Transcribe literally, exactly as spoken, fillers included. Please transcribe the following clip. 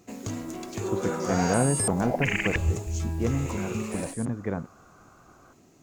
Sus extremidades son altas y fuertes y tienen con articulaciones grandes.